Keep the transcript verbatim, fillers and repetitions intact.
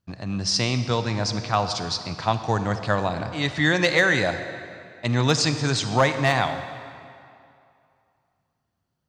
in the same building as McAllister's in Concord, North Carolina. If you're in the area and you're listening to this right now,